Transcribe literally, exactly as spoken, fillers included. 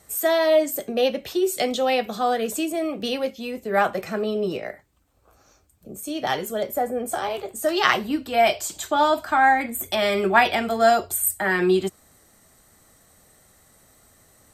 says, may the peace and joy of the holiday season be with you throughout the coming year. You can see that is what it says inside. So yeah, you get twelve cards in white envelopes. Um, you just